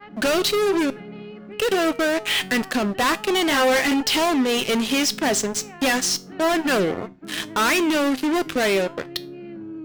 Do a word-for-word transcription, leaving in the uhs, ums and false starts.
Go to your room, get over, and come back in an hour and tell me in his presence, yes or no. I know you will pray over it.